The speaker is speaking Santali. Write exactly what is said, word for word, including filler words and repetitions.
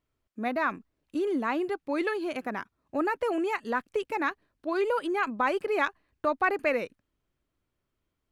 ᱢᱮᱰᱟᱢ, ᱤᱧ ᱞᱟᱭᱤᱱ ᱨᱮ ᱯᱳᱭᱞᱳᱧ ᱦᱮᱡ ᱟᱠᱟᱱᱟ, ᱚᱱᱟᱛᱮ ᱩᱱᱤᱭᱟᱜ ᱞᱟᱹᱠᱛᱤᱜ ᱠᱟᱱᱟ ᱯᱳᱭᱞᱳ ᱤᱧᱟᱹᱜ ᱵᱟᱭᱤᱠ ᱨᱮᱭᱟᱜ ᱴᱚᱯᱟᱨᱮ ᱯᱮᱨᱮᱡ ᱾